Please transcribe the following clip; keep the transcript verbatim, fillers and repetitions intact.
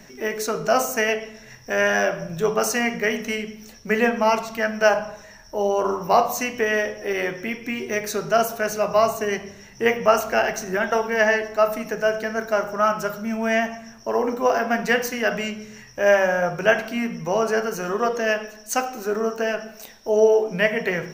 एक सौ दस से जो बसें गई थी मिलियन मार्च के अंदर, और वापसी पे पीपी एक सौ दस फैसलाबाद से एक बस का एक्सीडेंट हो गया है। काफ़ी तादाद के अंदर कारकुनान ज़ख्मी हुए हैं और उनको एमरजेंसी अभी ब्लड की बहुत ज़्यादा ज़रूरत है, सख्त ज़रूरत है, ओ नेगेटिव।